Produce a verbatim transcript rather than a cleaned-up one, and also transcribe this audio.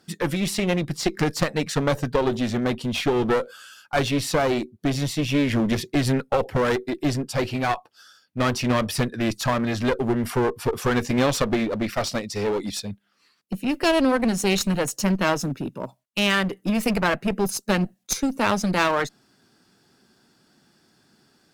have you seen any particular techniques or methodologies in making sure that, as you say, business as usual just isn't operate, isn't taking up ninety-nine percent of the time, and there's little room for, for, for anything else? I'd be, I'd be fascinated to hear what you've seen. If you've got an organization that has ten thousand people, and you think about it, people spend two thousand hours